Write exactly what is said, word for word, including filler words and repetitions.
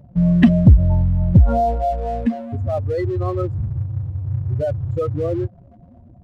Stop raining on us. Is that truck running?